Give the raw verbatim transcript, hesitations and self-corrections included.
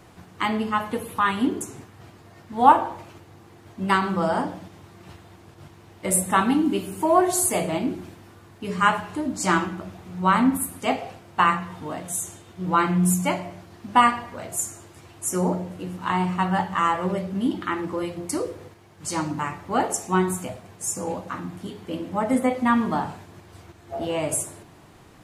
and we have to find what number is coming before seven. You have to jump one step backwards. One step backwards. So if I have an arrow with me, I'm going to jump backwards one step. So I'm keeping, what is that number? Yes,